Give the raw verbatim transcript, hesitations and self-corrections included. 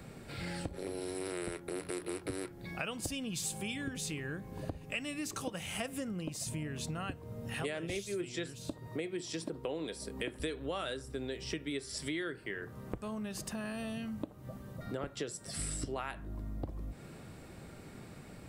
I don't see any spheres here, and it is called heavenly spheres, not hellish Yeah, maybe it was spheres. just maybe it's just a bonus. If it was, then there should be a sphere here. Bonus time. Not just flat.